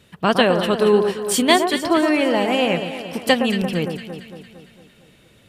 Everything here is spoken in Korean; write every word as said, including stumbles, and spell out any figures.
맞아요. 저도 지난주 토요일 날에 국장님 교회